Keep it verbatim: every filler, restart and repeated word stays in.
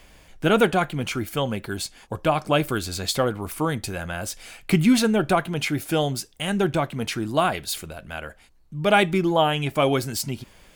that other documentary filmmakers, or doc-lifers as I started referring to them as, could use in their documentary films and their documentary lives for that matter. But I'd be lying if I wasn't sneaking